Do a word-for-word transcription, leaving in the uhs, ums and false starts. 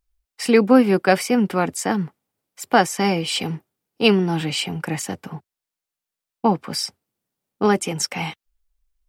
с любовью ко всем творцам, спасающим и множащим красоту. Опус. Латинское.